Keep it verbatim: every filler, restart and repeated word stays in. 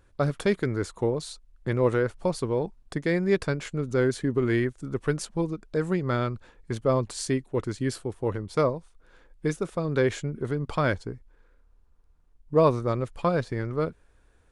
I have taken this course, in order, if possible, to gain the attention of those who believe that the principle that every man is bound to seek what is useful for himself is the foundation of impiety, rather than of piety and virtue.